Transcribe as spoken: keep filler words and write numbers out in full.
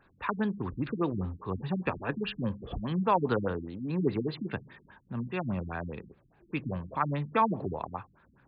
它跟主题特别吻合，它想表达就是那种狂躁的音乐节的气氛。那么这样一来，这种画面效果吧，